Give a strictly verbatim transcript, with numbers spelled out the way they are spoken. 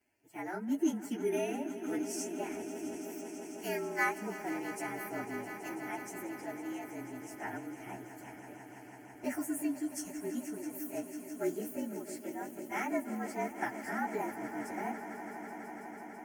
کلام میدین کی بوده؟ گلشیده اینقدر مکالمه جذابی، اینقدر چیزای جالبی از زندگیش برامون تعریف کرد. به خصوص اینکه چطوری تونسته با یه سری مشکلات بعد از مهاجرت و قبل از مهاجرت